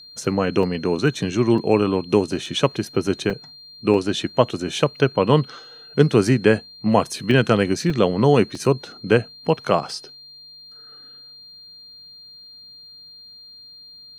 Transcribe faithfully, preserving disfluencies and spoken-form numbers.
șase mai două mii douăzeci, în jurul orelor douăzeci și șaptesprezece, douăzeci și patruzeci și șapte, pardon, într-o zi de marți. Bine te-am regăsit la un nou episod de podcast.